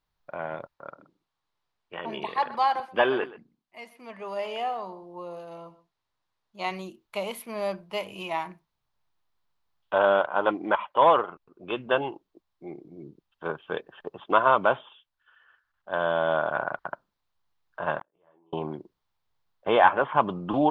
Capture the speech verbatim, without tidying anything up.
آه يعني كنت حابة أعرف ده ال... اسم الرواية، و يعني كاسم مبدئي يعني. آه انا محتار جدا في, في, في اسمها، بس آه آه يعني هي احداثها بتدور